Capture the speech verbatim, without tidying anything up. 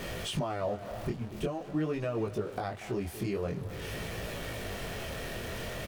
smile, but you don't really know what they're actually feeling.